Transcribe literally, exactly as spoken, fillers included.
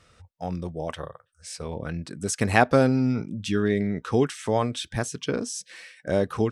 on the water. So, and this can happen during cold front passages. Uh, cold